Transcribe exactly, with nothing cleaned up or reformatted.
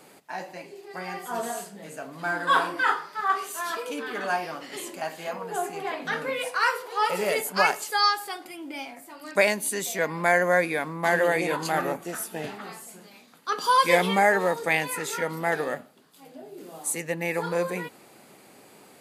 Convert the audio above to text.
I think Francis oh, is a murderer. Keep your light on this, Kathy. I want to okay. see if it moves. I'm pretty, I was positive it is. I saw something there. Francis, you're a murderer. You're a murderer. You're a murderer. This way. I'm positive. You're a murderer, Francis. You're a murderer. See the needle moving?